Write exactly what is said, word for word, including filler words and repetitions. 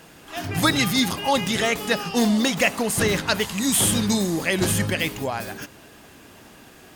Venez vivre en direct un méga concert avec Youssou N'Dour et le Super Étoile.